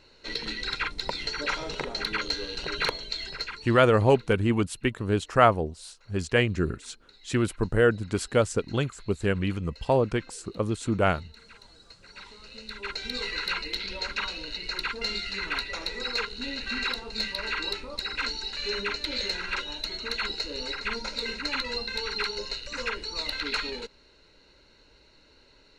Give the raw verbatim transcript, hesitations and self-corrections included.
He rather hoped that he would speak of his travels, his dangers. She was prepared to discuss at length with him even the politics of the Sudan.